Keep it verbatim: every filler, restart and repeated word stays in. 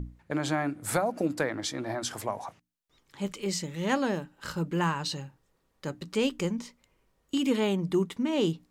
En er zijn vuilcontainers in de hens gevlogen. Het is rellen geblazen. Dat betekent, iedereen doet mee.